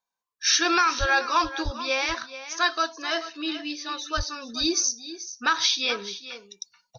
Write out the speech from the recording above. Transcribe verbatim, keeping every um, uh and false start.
Chemin de la Grande Tourbière, cinquante-neuf mille huit cent soixante-dix Marchiennes.